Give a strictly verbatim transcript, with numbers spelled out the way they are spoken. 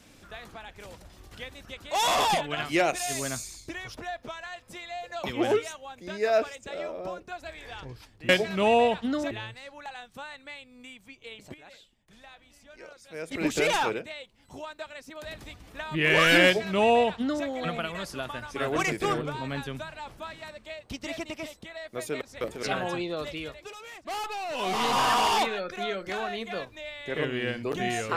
Para Crow. ¡Oh! Qué buena, yes. Qué buena. Triple para el chileno. Qué buena. Sigue aguantando yes. cuarenta y uno puntos de vida. Eh, no. no. La nébula lanzada en main impide la visión de los jugando agresivo de Eltic. Bien. No. No. Uno para uno se la hace. Momentum. ¿Qué inteligente que es? No se, se, se ha movido, tío. ¡Vamos! Se ha movido, tío. Qué bonito. Qué bien, tío.